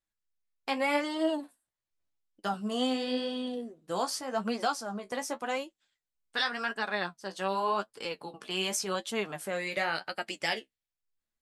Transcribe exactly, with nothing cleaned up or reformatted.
En el dos mil doce, dos mil doce, dos mil trece por ahí, fue la primera carrera. O sea, yo eh, cumplí dieciocho y me fui a vivir a, a Capital.